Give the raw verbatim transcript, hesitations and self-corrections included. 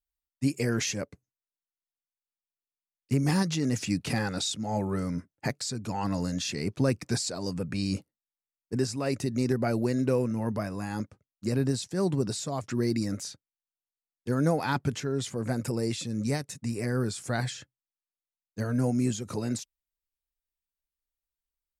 the airship. Imagine, if you can, a small room, hexagonal in shape, like the cell of a bee. It is lighted neither by window nor by lamp, yet it is filled with a soft radiance. There are no apertures for ventilation, yet the air is fresh. There are no musical instruments.